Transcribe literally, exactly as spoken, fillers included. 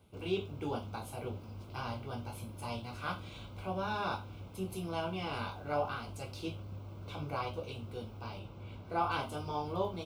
รีบด่วนตัดสรุปด่วนตัดสินใจนะคะเพราะว่าจริงๆแล้วเนี่ยเราอาจจะคิดทำร้ายตัวเองเกินไปเราอาจจะมองโลกใน